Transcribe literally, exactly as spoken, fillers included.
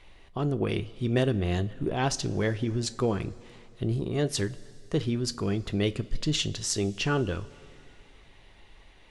On the way he met a man who asked him where he was going, and he answered that he was going to make a petition to Singh Chando.